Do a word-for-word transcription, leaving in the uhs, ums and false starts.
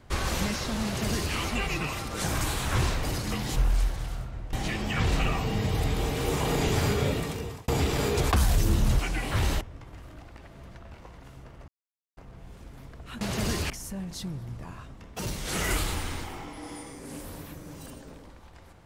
학살 중입니다.